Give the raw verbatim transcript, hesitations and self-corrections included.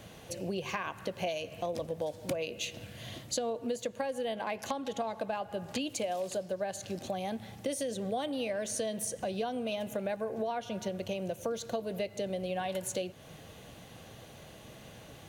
we have to pay a livable wage. So, Mister President, I come to talk about the details of the rescue plan. This is one year since a young man from Everett, Washington became the first COVID victim in the United States.